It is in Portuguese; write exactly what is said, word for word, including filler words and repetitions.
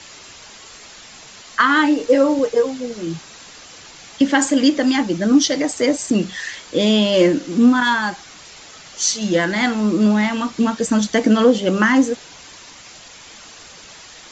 Ai, eu, eu que facilita a minha vida. Não chega a ser assim, é, uma tia, né? Não, não é uma, uma questão de tecnologia, mas